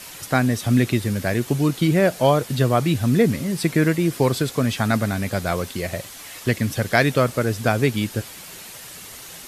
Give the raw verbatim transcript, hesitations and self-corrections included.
पाकिस्तान ने इस हमले की जिम्मेदारी कबूल की है और जवाबी हमले में सिक्योरिटी फोर्सेस को निशाना बनाने का दावा किया है, लेकिन सरकारी तौर पर इस दावे की